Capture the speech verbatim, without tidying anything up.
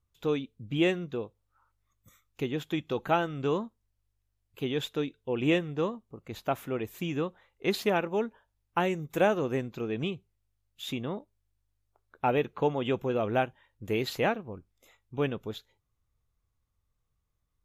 estoy viendo, que yo estoy tocando, que yo estoy oliendo, porque está florecido, ese árbol ha entrado dentro de mí. Si no, a ver cómo yo puedo hablar de ese árbol. Bueno, pues